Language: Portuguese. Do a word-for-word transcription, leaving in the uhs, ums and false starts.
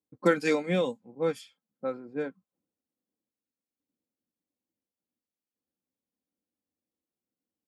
quarenta e um mil? Pois, estás a dizer?